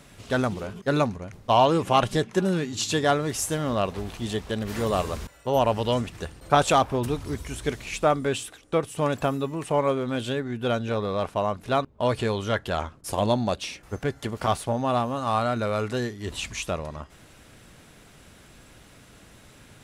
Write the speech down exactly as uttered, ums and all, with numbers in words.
Gel lan buraya. Gel lan buraya. Dağılıyor. Fark ettiniz mi? İç içe gelmek istemiyorlardı. Ulti yiyeceklerini biliyorlardı. Baba arabada bitti. Kaç A P olduk? üç yüz kırk üçten beş yüz kırk dört. Son itemde bu. Sonra B M C'yi büyü direnci alıyorlar falan filan. Okey olacak ya. Sağlam maç. Köpek gibi kasmama rağmen hala levelde yetişmişler bana.